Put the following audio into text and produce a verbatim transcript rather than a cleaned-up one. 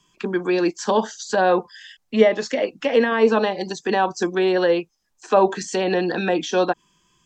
it can be really tough. So yeah, just get, getting eyes on it and just being able to really focus in and, and make sure that